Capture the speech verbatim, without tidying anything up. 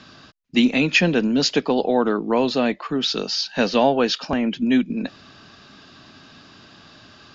The ancient and mystical order Rosicrucis has always claimed Newton.